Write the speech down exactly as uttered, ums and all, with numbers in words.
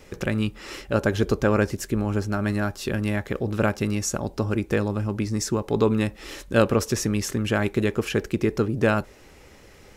trení, takže to teoreticky môže znamenať nejaké odvrátenie sa od toho retailového biznisu a podobne. Proste si myslím, že aj keď ako všetky tieto videá